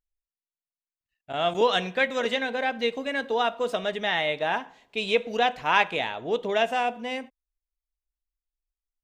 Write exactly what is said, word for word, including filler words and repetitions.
हाँ, वो uncut version अगर आप देखोगे ना तो आपको समझ में आएगा कि ये पूरा था क्या। वो थोड़ा सा आपने